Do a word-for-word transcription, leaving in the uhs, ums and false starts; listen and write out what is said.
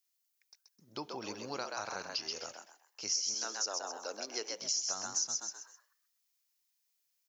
Dopo le mura a raggiera, che si innalzavano da miglia di distanza,